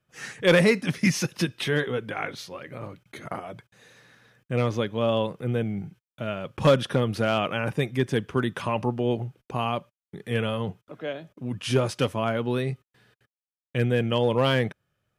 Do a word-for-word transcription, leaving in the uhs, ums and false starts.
And I hate to be such a jerk, but I was like, oh God. And I was like, well, and then uh, Pudge comes out and I think gets a pretty comparable pop, you know, okay, justifiably. And then Nolan Ryan